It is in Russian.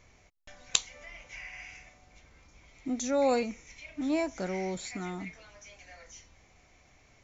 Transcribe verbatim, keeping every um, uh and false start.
джой мне грустно